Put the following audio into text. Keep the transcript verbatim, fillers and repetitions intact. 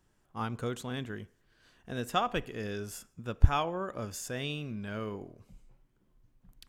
I'm Coach Landry, and the topic is the power of saying no.